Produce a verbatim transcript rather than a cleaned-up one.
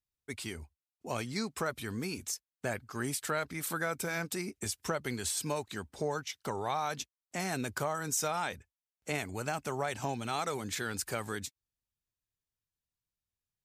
Barbecue. While you prep your meats, that grease trap you forgot to empty is prepping to smoke your porch, garage, and the car inside. And without the right home and auto insurance coverage,